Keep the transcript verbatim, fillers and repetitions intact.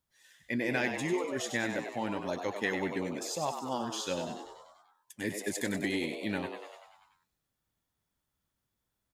And and I do understand the point of like, okay, we're doing the soft launch, so it's it's going to be, you know,